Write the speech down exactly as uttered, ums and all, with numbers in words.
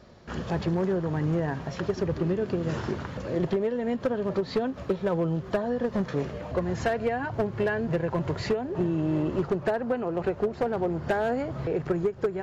Patrimonio de la humanidad, así que eso es lo primero que hay que decir. El primer elemento de la reconstrucción es la voluntad de reconstruir. Comenzar ya un plan de reconstrucción y, y juntar, bueno, los recursos, las voluntades, el proyecto ya